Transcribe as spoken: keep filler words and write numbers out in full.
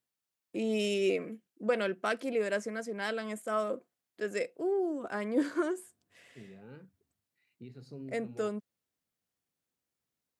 Y bueno, el PAC y Liberación Nacional han estado desde, uh, años. Ya. Y esos son como Enton